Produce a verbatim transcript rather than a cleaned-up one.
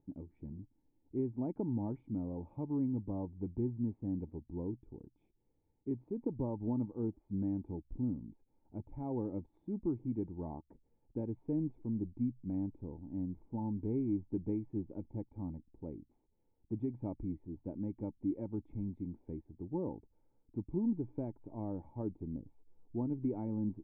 Ocean is like a marshmallow hovering above the business end of a blowtorch. It sits above one of Earth's mantle plumes, a tower of superheated rock that ascends from the deep mantle and flambés the bases of tectonic plates, the jigsaw pieces that make up the ever-changing face of the world. The plume's effects are hard to miss. One of the island's